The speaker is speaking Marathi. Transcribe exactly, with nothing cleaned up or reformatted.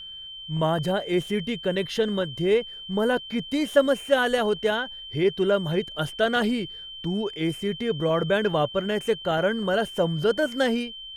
माझ्या ए.सी.टी. कनेक्शनमध्ये मला किती समस्या आल्या होत्या हे तुला माहीत असतानाही तू ए.सी.टी. ब्रॉडबँड वापरण्याचे कारण मला समजतच नाही.